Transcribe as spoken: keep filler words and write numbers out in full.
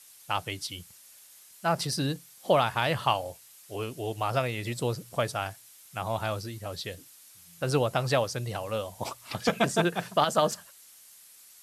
搭飞机。那其实后来还好，我我马上也去做快筛，然后还有是一条线，但是我当下我身体好热哦，好像是发烧